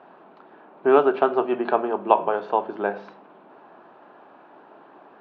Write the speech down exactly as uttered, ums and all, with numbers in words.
because the chance of you becoming a block by yourself is less.